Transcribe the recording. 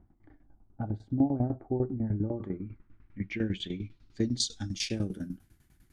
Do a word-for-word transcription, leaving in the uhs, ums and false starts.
At a small airport near Lodi, New Jersey, Vince and Sheldon.